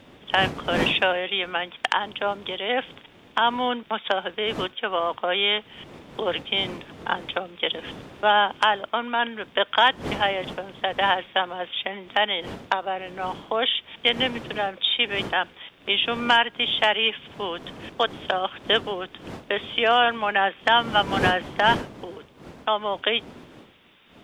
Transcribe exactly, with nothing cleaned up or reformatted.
در کار شاعری من که انجام گرفت همون مصاحبه بود که با آقای گرگین انجام گرفت و الان من به قدری هیجان زده هستم از شنیدن خبر ناخوش که نمیتونم چی بگم. ایشون مردی شریف بود، خود ساخته بود، بسیار منظم و منزه بود. تا موقعی